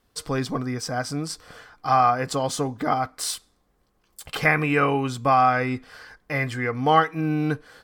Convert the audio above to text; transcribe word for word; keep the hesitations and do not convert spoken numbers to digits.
plays one of the assassins. Uh, it's also got cameos by Andrea Martin,